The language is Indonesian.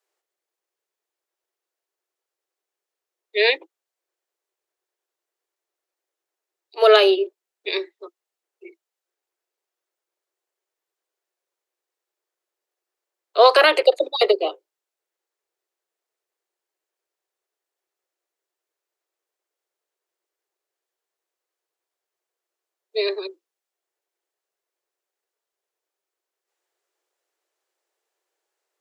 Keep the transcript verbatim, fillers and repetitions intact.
Hmm. Mulai, mhm, oke. Oh, karena deket semua itu, Kak? Mhm mhm.